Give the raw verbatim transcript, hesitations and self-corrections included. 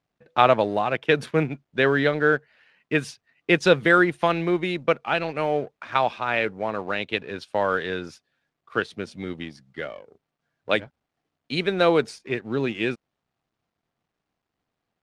out of a lot of kids when they were younger. It's it's a very fun movie, but I don't know how high I'd want to rank it as far as Christmas movies go. Like, yeah. even though it's it really is